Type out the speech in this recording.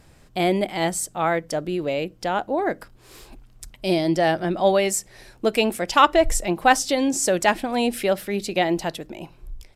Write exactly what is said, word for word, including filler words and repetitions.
N S R W A dot org. And uh, I'm always looking for topics and questions, so definitely feel free to get in touch with me.